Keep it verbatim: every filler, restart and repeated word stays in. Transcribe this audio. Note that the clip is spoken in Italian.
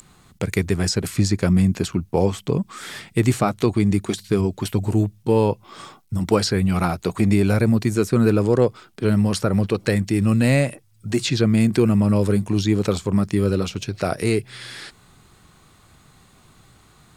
perché deve essere fisicamente sul posto, e di fatto quindi questo, questo gruppo non può essere ignorato. Quindi la remotizzazione del lavoro, bisogna stare molto attenti, non è decisamente una manovra inclusiva trasformativa della società, e